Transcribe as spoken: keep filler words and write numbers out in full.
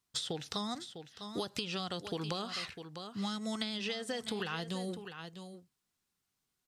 السلطان وتجارة البحر ومناجزة العدو.